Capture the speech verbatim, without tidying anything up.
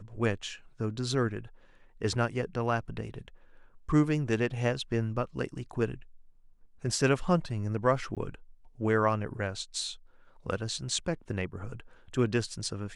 which, though deserted, is not yet dilapidated, proving that it has been but lately quitted. Instead of hunting in the brushwood whereon it rests, let us inspect the neighborhood to a distance of a